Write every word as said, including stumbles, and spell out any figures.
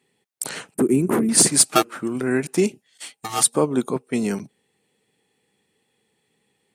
to increase his popularity in his public opinion.